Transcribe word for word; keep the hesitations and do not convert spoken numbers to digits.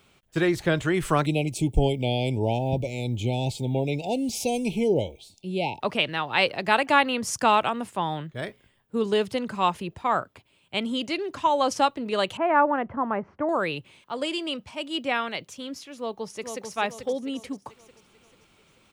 Today's country, Froggy ninety-two point nine, Rob and Joss in the morning. Unsung heroes. Yeah. Okay, now I, I got a guy named Scott on the phone okay. who lived in Coffey Park. And he didn't call us up and be like, hey, I want to tell my story. A lady named Peggy down at Teamsters Local six six five told me to...